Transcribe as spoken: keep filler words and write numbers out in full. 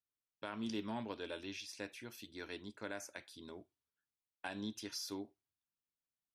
Parmi les membres de la législature figuraient Nicholas Aquino, Annie Tirso,